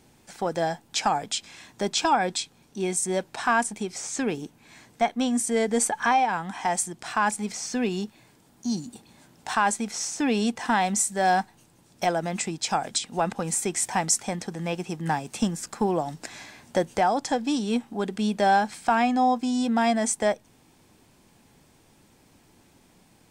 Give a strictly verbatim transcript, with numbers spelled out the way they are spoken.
for the charge. The charge is positive three. That means this ion has positive three E. Positive three times the elementary charge, one point six times ten to the negative nineteenth coulomb. The delta V would be the final V minus the